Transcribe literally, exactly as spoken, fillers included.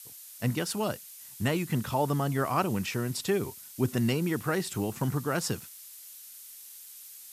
And guess what? Now you can call them on your auto insurance too with the Name Your Price tool from Progressive.